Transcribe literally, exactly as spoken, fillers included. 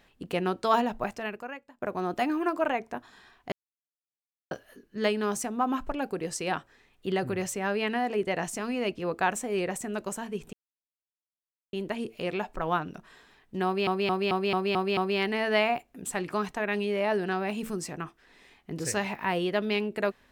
y que no todas las puedes tener correctas, pero cuando tengas una correcta, la innovación va más por la curiosidad. Y la curiosidad viene de la iteración y de equivocarse y de ir haciendo cosas distintas e irlas probando. No viene, no viene, no viene, no viene, no viene de salir con esta gran idea de una vez y funcionó. Entonces sí. ahí también creo